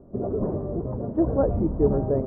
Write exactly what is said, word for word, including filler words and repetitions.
Just let Sheik do her thing.